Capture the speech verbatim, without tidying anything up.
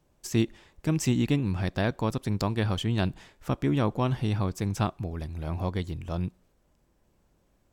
是今次已經唔係第一個執政黨嘅候選人發表有關氣候政策模棱兩可嘅言論。